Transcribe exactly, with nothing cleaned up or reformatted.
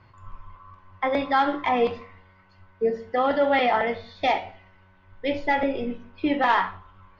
At a young age, he stowed away on a ship which landed in Cuba.